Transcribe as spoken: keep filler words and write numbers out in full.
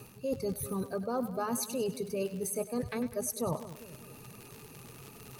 Located from above Bar Street to take the second anchor stop.